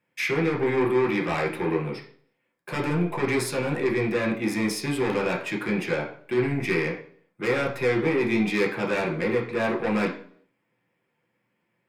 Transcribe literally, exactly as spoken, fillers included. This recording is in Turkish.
Şöyle buyurduğu rivayet olunur. Kadın kocasının evinden izinsiz olarak çıkınca, dönünceye veya tevbe edinceye kadar melekler ona